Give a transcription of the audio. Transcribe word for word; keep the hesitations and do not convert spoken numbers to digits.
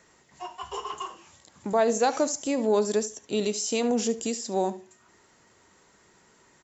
бальзаковский возраст или все мужики сво